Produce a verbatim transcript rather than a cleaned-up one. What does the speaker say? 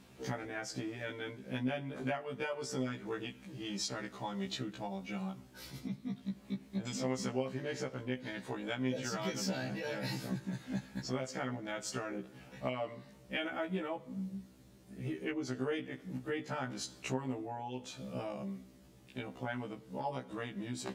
kind of nasty, and then and then that was that was the night where he he started calling me Too Tall John. And then someone said, "Well, if he makes up a nickname for you, that means that's you're on the sign, yeah. yeah so, so that's kind of when that started. Um, and I, you know, he, it was a great great time, just touring the world, um, you know, playing with the, all that great music.